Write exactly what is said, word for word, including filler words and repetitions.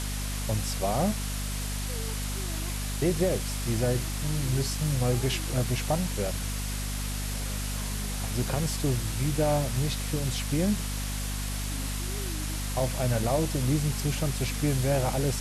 Und zwar seht selbst, die Seiten müssen neu äh, bespannt werden. Also kannst du wieder nicht für uns spielen? Auf einer Laute in diesem Zustand zu spielen wäre alles